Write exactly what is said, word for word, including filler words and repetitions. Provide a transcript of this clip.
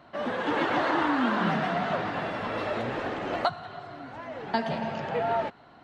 Oke. Okay.